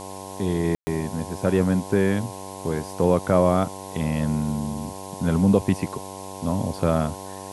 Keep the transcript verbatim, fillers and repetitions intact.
eh, necesariamente pues todo acaba en, en el mundo físico, ¿no? O sea,